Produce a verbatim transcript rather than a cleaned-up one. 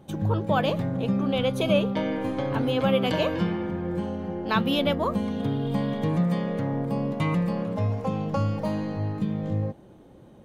কিছুক্ষণ পরে একটু নেড়ে চেড়ে আমি এবার এটাকে নামিয়ে নেব।